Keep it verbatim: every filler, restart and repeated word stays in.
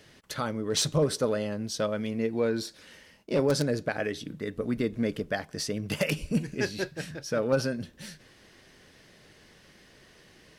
time we were supposed to land. So, I mean, it was, yeah, it wasn't as bad as you did, but we did make it back the same day. So it wasn't...